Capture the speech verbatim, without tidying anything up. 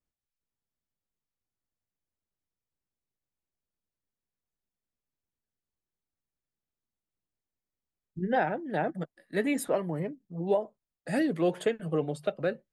نعم نعم. لدي سؤال مهم، هو هل البلوك تشين هو المستقبل؟